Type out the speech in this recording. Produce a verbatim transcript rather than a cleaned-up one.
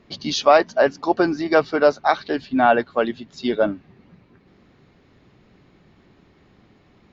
die Schweiz als Gruppensieger für das Achtelfinale qualifizieren.